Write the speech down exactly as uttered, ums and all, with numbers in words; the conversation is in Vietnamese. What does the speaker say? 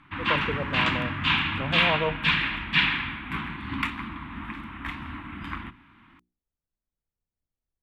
Thế còn trường hợp nào mà nó hay ho không?